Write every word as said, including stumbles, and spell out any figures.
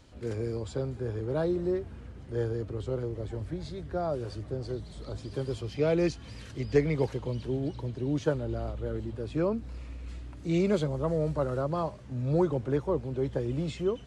Desde docentes de braille, desde profesores de educación física, de asistentes, asistentes sociales y técnicos que contribu contribuyan a la rehabilitación. Y nos encontramos con un panorama muy complejo desde el punto de vista edilicio.